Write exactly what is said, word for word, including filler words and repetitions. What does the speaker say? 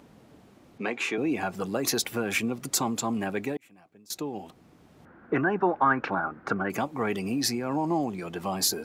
Make sure you have the latest version of the TomTom navigation app installed. Enable iCloud to make upgrading easier on all your devices.